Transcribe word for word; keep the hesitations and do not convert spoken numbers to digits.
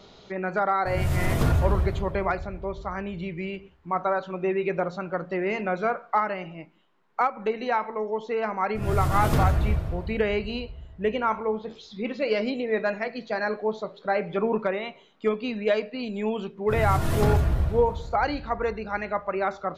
पे नजर आ रहे हैं और उनके छोटे भाई संतोष साहनी जी भी माता वैष्णो देवी के दर्शन करते हुए नजर आ रहे हैं। अब डेली आप लोगों से हमारी मुलाकात बातचीत होती रहेगी, लेकिन आप लोगों से फिर से यही निवेदन है कि चैनल को सब्सक्राइब जरूर करें, क्योंकि वीआईपी न्यूज़ टुडे आपको वो सारी खबरें दिखाने का प्रयास करता